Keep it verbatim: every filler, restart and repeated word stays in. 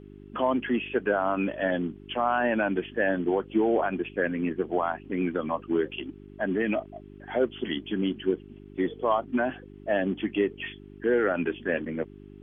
Can't we sit down and try and understand what your understanding is of why things are not working? And then hopefully to meet with his partner and to get her understanding of